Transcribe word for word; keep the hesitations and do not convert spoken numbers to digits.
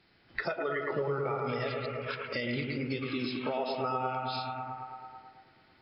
cutlery corner dot net, and you can get these cross knives